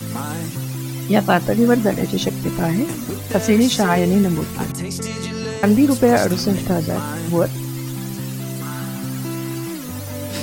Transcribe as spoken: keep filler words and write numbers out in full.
या पातळीवर जाण्याची शक्यता आहे, असेही शहा यांनी नमूद केले. चांदी रुपये अडुसष्ट हजार वर